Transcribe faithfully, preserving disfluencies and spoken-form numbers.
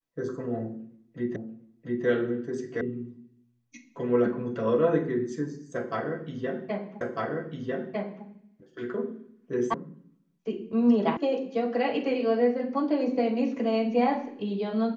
Es como literal literalmente se queda como la computadora de que dices: "Se apaga y ya, Cierto, se apaga y ya", cierto. ¿me explico? Eso. Sí, mira, que yo creo, y te digo desde el punto de vista de mis creencias, y yo no